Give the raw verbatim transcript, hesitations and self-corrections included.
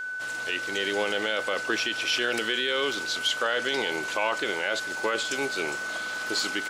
eighteen eighty-one M F, I appreciate you sharing the videos and subscribing and talking and asking questions, and this has become